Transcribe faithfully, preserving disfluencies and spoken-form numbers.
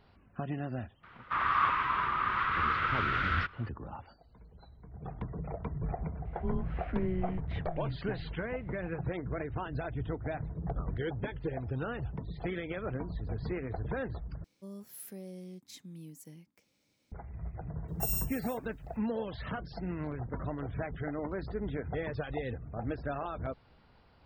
How do you know that? It was covered in his pantograph. Oh, fridge. What's Lestrade going to think when he finds out you took that? I'll give it back to him tonight. Stealing evidence is a serious offense. Oh, fridge music. You thought that Morse Hudson was the common factor in all this, didn't you? Yes, I did. But Mister Harker...